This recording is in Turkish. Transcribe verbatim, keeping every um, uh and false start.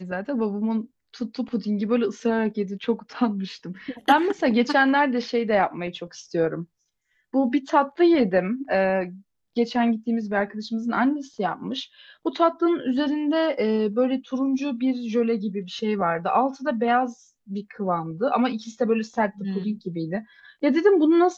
zaten babamın tuttu pudingi böyle ısırarak yedi. Çok utanmıştım. Ben mesela geçenlerde şey de yapmayı çok istiyorum. Bu bir tatlı yedim. Ee, geçen gittiğimiz bir arkadaşımızın annesi yapmış. Bu tatlının üzerinde e, böyle turuncu bir jöle gibi bir şey vardı. Altı da beyaz bir kıvamdı ama ikisi de böyle sert bir Hmm. puding gibiydi. Ya dedim bunu nasıl